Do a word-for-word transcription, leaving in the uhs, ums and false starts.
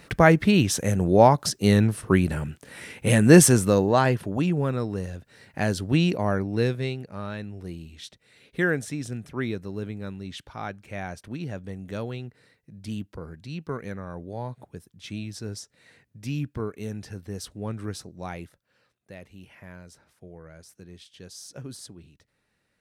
by peace and walks in freedom. And this is the life we want to live as we are living unleashed. Here in season three of the Living Unleashed podcast, we have been going deeper, deeper in our walk with Jesus, deeper into this wondrous life that he has for us that is just so sweet.